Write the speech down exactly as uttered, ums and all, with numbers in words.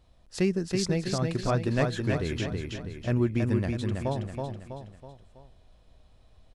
Say that the snakes occupied the next gradation and would be the next to fall.